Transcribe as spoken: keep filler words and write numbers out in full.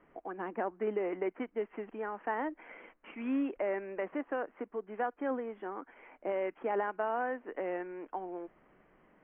on a gardé le, le titre de Février en fête. Puis, euh, ben c'est ça, c'est pour divertir les gens. Euh, puis à la base, euh, on